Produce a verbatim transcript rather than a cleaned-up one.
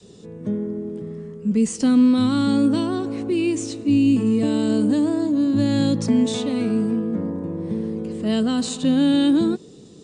Bist am Allach, bist wie alle Welten schön, gefällt